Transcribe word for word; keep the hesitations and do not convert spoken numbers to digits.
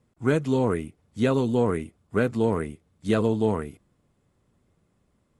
Red lorry, yellow lorry, red lorry, yellow lorry.